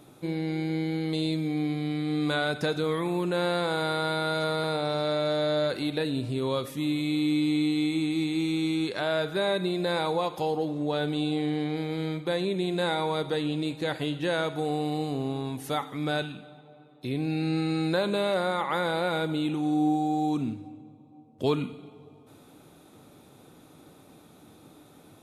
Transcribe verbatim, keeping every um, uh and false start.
مما تدعونا إليه وفي آذاننا وقر ومن بيننا وبينك حجاب فاعمل إننا عاملون. قل